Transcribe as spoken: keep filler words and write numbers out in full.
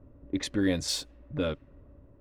experience the